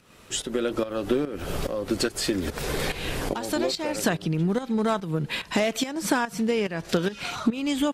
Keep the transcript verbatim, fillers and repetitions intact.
Üstü belə qaradır, adı Cəçildir. Astara şəhər sakini Murad Muradovun həyətyanı sahəsində yaratdığı mini